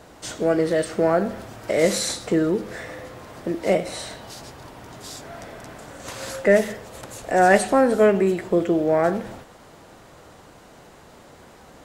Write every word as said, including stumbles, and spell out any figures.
S one is S one, S two, and S. Okay, uh, S one is going to be equal to one.